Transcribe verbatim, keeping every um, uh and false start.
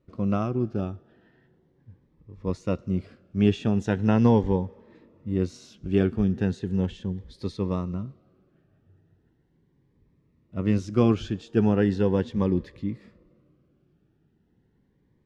jako naród, a w ostatnich miesiącach na nowo jest z wielką intensywnością stosowana. A więc zgorszyć, demoralizować malutkich.